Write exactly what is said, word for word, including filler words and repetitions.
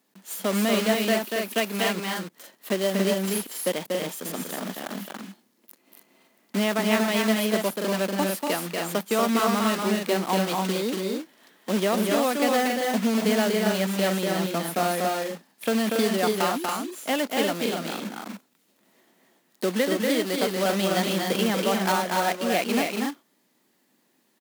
som möjliga fragment för den livsberättelse som slämmer fram. När jag var hemma i Västerbotten över påsken satt jag och mamma med boken om mitt liv. Och jag frågade och hon delade med sig av minnen från förr, från en tid då jag fanns, eller till och med innan. Då blev det tydligt att våra minnen inte enbart är våra egna.